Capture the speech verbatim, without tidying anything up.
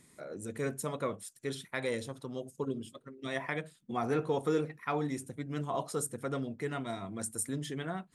ذاكره سمكه ما بتفتكرش حاجه، هي شافت الموقف كله مش فاكره منه اي حاجه، ومع ذلك هو فضل يحاول يستفيد منها اقصى استفاده ممكنه، ما ما استسلمش منها.